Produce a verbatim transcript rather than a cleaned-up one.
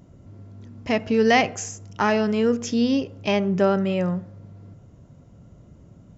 Papulex Ionil T and Dermale